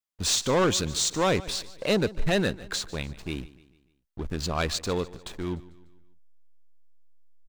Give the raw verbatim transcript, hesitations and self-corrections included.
"The Stars and Stripes, and a pennant!" exclaimed he, with his eye still at the tube.